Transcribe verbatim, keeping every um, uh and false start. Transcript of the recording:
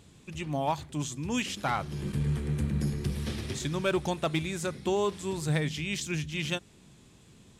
de mortos no estado. Esse número contabiliza todos os registros de janeiro